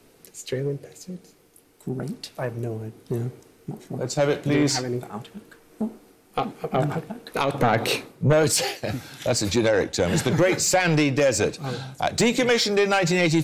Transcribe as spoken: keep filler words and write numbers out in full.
Australian pesetas. Great. I have no idea. Yeah. Let's have it, please. Do you have any outback? No. Uh, uh, outback. Outback. No, it's, that's a generic term. It's the Great Sandy Desert. Uh, decommissioned in nineteen eighty-four.